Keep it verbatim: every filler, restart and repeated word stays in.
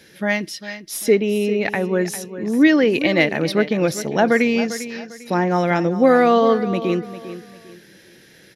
different city. I was really in it. I was working with celebrities, flying all around the world, making